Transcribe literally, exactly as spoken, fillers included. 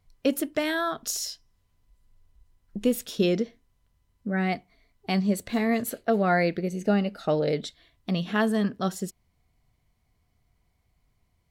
it's about this kid, right? And his parents are worried because he's going to college and he hasn't lost his